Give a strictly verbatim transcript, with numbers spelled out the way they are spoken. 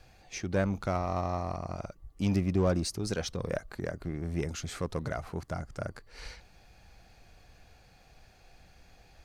siódemka indywidualistów, zresztą jak, jak większość fotografów, tak, tak.